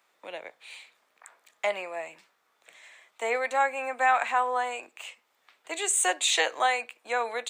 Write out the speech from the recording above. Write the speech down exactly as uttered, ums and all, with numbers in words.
whatever. Anyway, they were talking about how, like, they just said shit like, yo, Rich